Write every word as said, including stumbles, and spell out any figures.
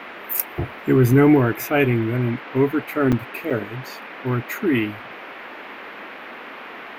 It was no more exciting than an overturned carriage or a tree.